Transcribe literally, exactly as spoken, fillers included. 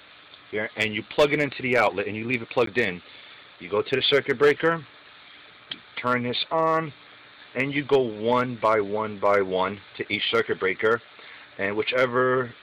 here, and you plug it into the outlet and you leave it plugged in. You go to the circuit breaker, turn this on, and you go one by one by one to each circuit breaker, and whichever